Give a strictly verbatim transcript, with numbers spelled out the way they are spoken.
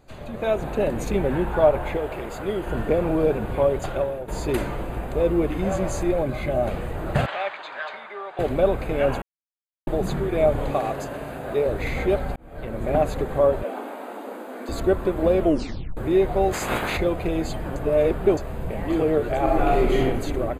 twenty ten SEMA New Product Showcase, new from Benwood and Parts L L C. Benwood Easy Seal and Shine. Packaged in two durable metal cans with screw down tops. They are shipped in a master carton. Descriptive labels, vehicles, showcase, they built and clear application instructions.